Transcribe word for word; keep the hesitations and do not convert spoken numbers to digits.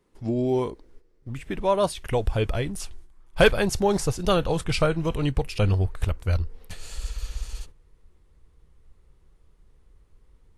wo, wie spät war das? Ich glaube halb eins. Halb eins morgens das Internet ausgeschalten wird und die Bordsteine hochgeklappt werden.